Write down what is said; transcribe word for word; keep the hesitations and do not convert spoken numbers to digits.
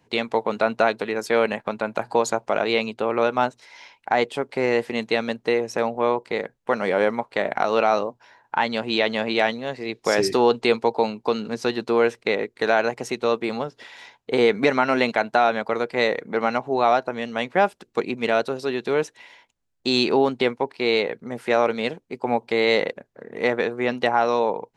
tiempo con tantas actualizaciones, con tantas cosas para bien y todo lo demás, ha hecho que definitivamente sea un juego que, bueno, ya vemos que ha durado años y años y años y pues Sí, tuvo un tiempo con, con esos youtubers que, que la verdad es que sí todos vimos. Eh, mi hermano le encantaba, me acuerdo que mi hermano jugaba también Minecraft pues, y miraba a todos esos youtubers y hubo un tiempo que me fui a dormir y como que eh, habían dejado